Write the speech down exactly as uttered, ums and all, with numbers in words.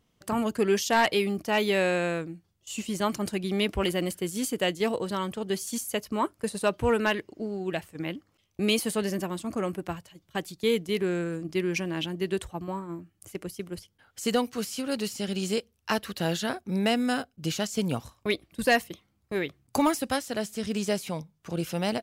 Attendre que le chat ait une taille euh, suffisante, entre guillemets, pour les anesthésies, c'est-à-dire aux alentours de six à sept mois, que ce soit pour le mâle ou la femelle. Mais ce sont des interventions que l'on peut pratiquer dès le, dès le jeune âge, hein. Dès deux à trois mois, hein, c'est possible aussi. C'est donc possible de stériliser à tout âge, même des chats seniors? Oui, tout à fait. Oui, oui. Comment se passe la stérilisation pour les femelles